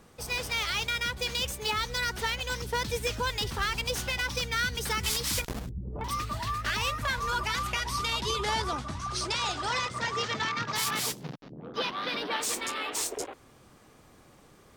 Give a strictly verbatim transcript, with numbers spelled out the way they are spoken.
Schnell, schnell, einer nach dem nächsten. Wir haben nur noch zwei Minuten vierzig Sekunden. Ich frage nicht mehr nach dem Namen, ich sage nicht mehr. Einfach nur ganz, ganz schnell die Lösung. Schnell, null eins drei sieben neun acht drei drei. Jetzt bin ich euch in der Leitung.